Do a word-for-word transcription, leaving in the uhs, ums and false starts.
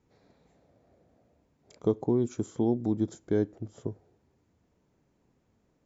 какое число будет в пятницу